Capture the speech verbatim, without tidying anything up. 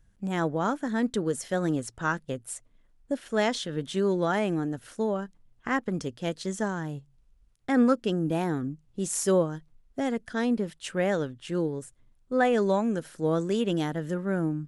Now, while the hunter was filling his pockets, the flash of a jewel lying on the floor happened to catch his eye. And looking down, he saw that a kind of trail of jewels lay along the floor leading out of the room.